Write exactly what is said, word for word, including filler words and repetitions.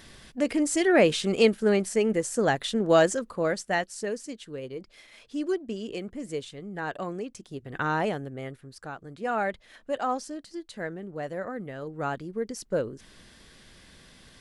The consideration influencing this selection was, of course, that so situated, he would be in position not only to keep an eye on the man from Scotland Yard, but also to determine whether or no Roddy were disposed.